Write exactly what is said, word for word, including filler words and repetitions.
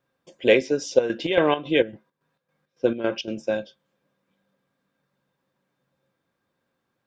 "Most places sell tea around here," the merchant said.